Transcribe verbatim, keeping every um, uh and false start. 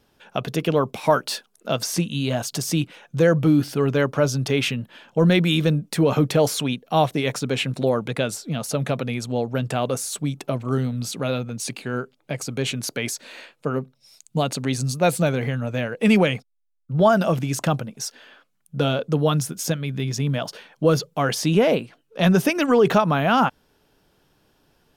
a particular part of C E S to see their booth or their presentation, or maybe even to a hotel suite off the exhibition floor, because, you know, some companies will rent out a suite of rooms rather than secure exhibition space for lots of reasons. That's neither here nor there. Anyway, one of these companies, the the ones that sent me these emails, was R C A. And the thing that really caught my eye